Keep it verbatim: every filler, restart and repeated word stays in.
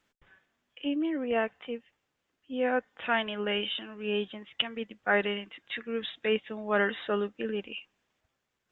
Amine-reactive biotinylation reagents can be divided into two groups based on water solubility.